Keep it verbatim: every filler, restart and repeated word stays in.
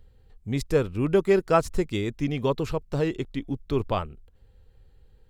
Mister রুডকের কাছ থেকে তিনি গত সপ্তাহে একটি উত্তর পান।